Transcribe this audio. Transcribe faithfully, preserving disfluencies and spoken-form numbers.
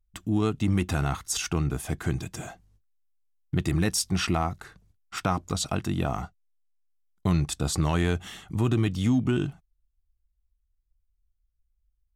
Uhr die Mitternachtsstunde verkündete. Mit dem letzten Schlag starb das alte Jahr, und das neue wurde mit Jubel